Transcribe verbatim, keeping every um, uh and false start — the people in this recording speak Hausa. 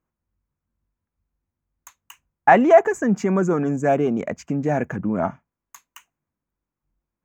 Ali ya kasance mazaunin Zaria ne a cikin Jihar Kaduna.